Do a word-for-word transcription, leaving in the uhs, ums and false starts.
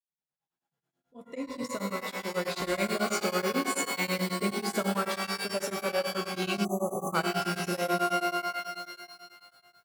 Well, thank you so much for sharing those stories, and thank you so much, Professor Feta, for being here and talking to me today.